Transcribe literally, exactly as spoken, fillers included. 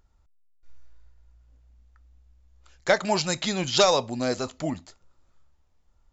как можно кинуть жалобу на этот пульт